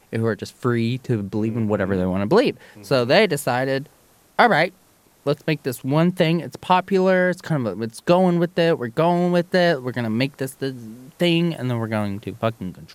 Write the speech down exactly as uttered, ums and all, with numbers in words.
who are just free to believe in whatever they want to believe. Mm-hmm. So they decided, all right, let's make this one thing. It's popular. It's kind of, a, it's going with it. We're going with it. We're going to make this the thing, and then we're going to fucking control